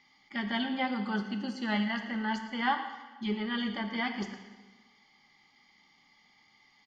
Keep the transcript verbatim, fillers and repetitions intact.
Kataluniako konstituzioa idazten hastea Generalitateak eskatzen zuen.